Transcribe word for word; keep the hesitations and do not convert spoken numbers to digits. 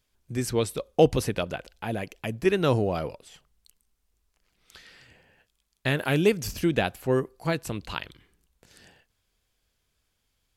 This was the opposite of that. I like I didn't know who I was. And I lived through that for quite some time.